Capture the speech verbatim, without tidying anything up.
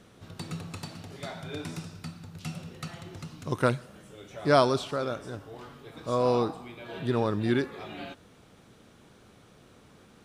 We got this. Okay. Yeah, let's try that. Yeah. Oh, you don't want to mute it?